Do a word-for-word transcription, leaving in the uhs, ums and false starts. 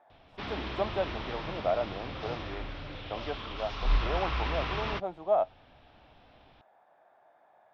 실점 육 점짜리 경기라고 흔히 말하는 그런 경기였습니다. 거기 내용을 보면 손흥민 선수가